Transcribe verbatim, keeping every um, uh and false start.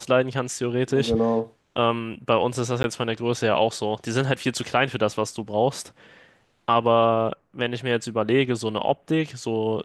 leiden kannst, theoretisch. Genau. Ähm, bei uns ist das jetzt von der Größe her auch so. Die sind halt viel zu klein für das, was du brauchst. Aber wenn ich mir jetzt überlege, so eine Optik, so